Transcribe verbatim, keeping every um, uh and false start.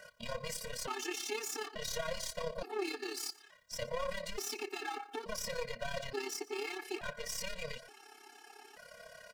e obster sua justiça já estão concluídos. Sepúlveda disse que terá toda a celeridade do S T F até ser